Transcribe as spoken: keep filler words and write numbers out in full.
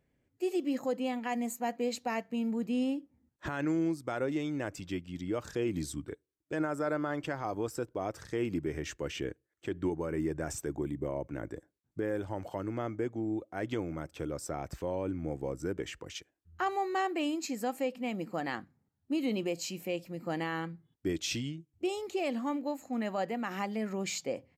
دیدی بی خودی انقدر نسبت بهش بدبین بودی؟ هنوز برای این نتیجه گیری ها خیلی زوده. به نظر من که حواست باید خیلی بهش باشه که دوباره یه دسته گلی به آب نده. به الهام خانومم بگو اگه اومد کلاس اطفال مواظبش باشه. اما من به این چیزا فکر نمی کنم. میدونی به چی فکر می کنم؟ به چی؟ به این که الهام گفت خانواده محل رشده